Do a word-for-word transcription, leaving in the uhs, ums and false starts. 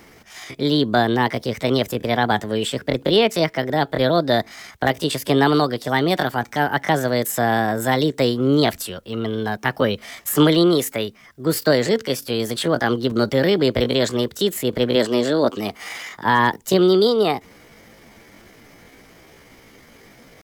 либо на каких-то нефтеперерабатывающих предприятиях, когда природа практически на много километров отка- оказывается залитой нефтью, именно такой смоленистой, густой жидкостью, из-за чего там гибнут и рыбы, и прибрежные птицы, и прибрежные животные. А, тем не менее,